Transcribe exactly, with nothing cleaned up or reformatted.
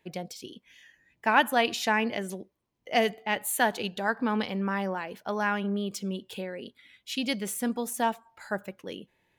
identity. God's light shined as at, at such a dark moment in my life, allowing me to meet Carrie. She did the simple stuff perfectly.